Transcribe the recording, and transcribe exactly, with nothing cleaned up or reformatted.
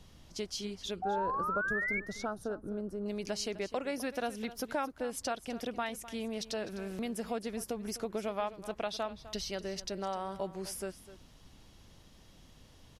dzieci, żeby zobaczyły w tym też szansę między innymi dla siebie. Organizuję teraz w lipcu kampy z Czarkiem Trybańskim, jeszcze w Międzychodzie, więc to blisko Gorzowa. Zapraszam. Wcześniej jadę jeszcze na obóz